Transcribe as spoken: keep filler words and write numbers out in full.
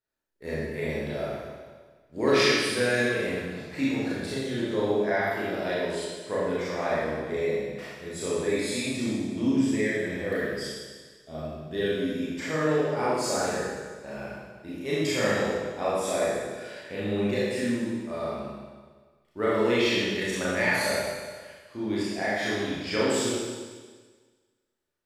and and uh, worships them, and people continue to go after the idols from the tribe of Dan. And so they seem to lose their inheritance. Um, they're the eternal outsider, uh, the internal outsider. And when we get to um, Revelation, it's Manasseh, who is actually Joseph